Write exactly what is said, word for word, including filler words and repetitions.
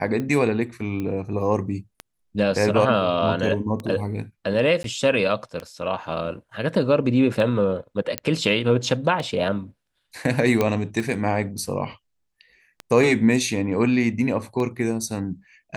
الحاجات دي، ولا ليك في ال- في الغربي؟ لا اللي هي بقى الصراحة، أنا مكرونات وحاجات. أنا ليا في الشرقي أكتر الصراحة. الحاجات الغرب دي فاهم، ما ما تأكلش عيش، ما بتشبعش يا عم. ايوه انا متفق معاك بصراحة. طيب ماشي، يعني قول لي اديني افكار كده مثلا،